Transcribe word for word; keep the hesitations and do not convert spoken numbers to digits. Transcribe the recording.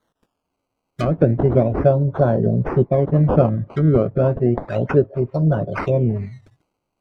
麻省制造商在容器包装上输入了标记调制配方奶的说明。